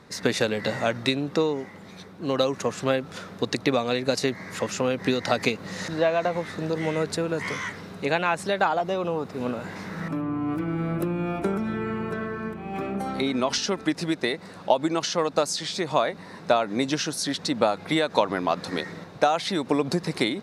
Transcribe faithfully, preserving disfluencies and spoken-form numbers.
Special এটা। আর দিন তো নো ডাউট সবসময় প্রত্যেকটি বাঙালির কাছে সবসময় প্রিয় থাকে। জায়গাটা খুব সুন্দর মনে হচ্ছে বলে তো এখানে আসলে একটা আলাদাই অনুভূতি মনে হয়। এই নশ্বর পৃথিবীতে অবিনশ্বরতা সৃষ্টি হয় তার নিজস্ব সৃষ্টি বা ক্রিয়াকর্মের মাধ্যমে। তার সেই উপলব্ধি থেকেই